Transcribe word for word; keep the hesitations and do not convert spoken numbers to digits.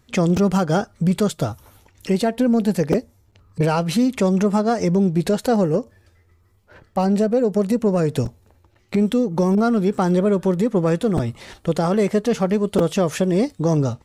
চন্দ্রভাগা, বিতস্তা। এই চারটির মধ্যে থেকে রাভি, চন্দ্রভাগা এবং বিতস্তা হলো পাঞ্জাবের ওপর দিয়ে প্রবাহিত, কিন্তু গঙ্গা নদী পাঞ্জাবের ওপর দিয়ে প্রবাহিত নয়। তো তাহলে এক্ষেত্রে সঠিক উত্তর হচ্ছে অপশান এ, গঙ্গা।